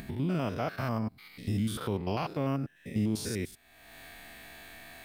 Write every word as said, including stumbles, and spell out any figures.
Oona dot com. Use code LOCKEDON and you'll save.